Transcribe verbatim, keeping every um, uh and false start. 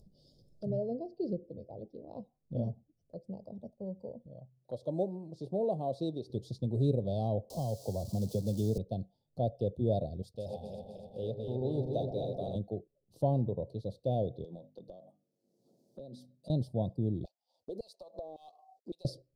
Ja meiltä on myös kysytty, mikä oli kivaa. Joo. Onko nämä kohdat ok? Joo. Koska mun, siis mullahan on sivistyksessä niinku hirveä aukko, aukko, vaikka mä nyt jotenkin yritän kaikkea pyöräilystä tehdä. Ei ole tullut yhtään kertaa niinku Fanduro-kisassa käytyä, mutta tota, ens, ensi vuonna kyllä. Mites, tota, mites